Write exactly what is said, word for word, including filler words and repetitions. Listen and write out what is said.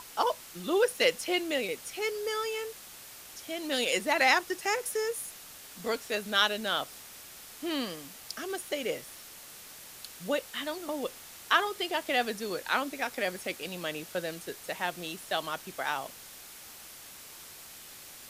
Oh, Lewis said ten million. ten million? ten million. Is that after taxes? Brooke says not enough. Hmm. I'm going to say this. What? I don't know. I don't think I could ever do it. I don't think I could ever take any money for them to, to have me sell my people out.